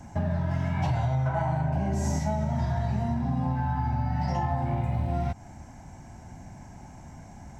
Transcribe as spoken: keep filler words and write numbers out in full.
변하겠어요.